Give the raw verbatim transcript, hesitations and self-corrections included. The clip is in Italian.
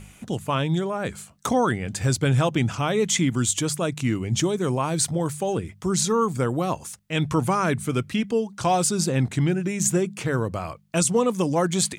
Simplifying your life. Corient has been helping high achievers just like you enjoy their lives more fully, preserve their wealth, and provide for the people, causes, and communities they care about. As one of the largest